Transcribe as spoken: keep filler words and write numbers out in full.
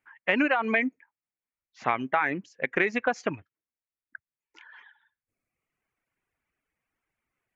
environment, sometimes a crazy customer.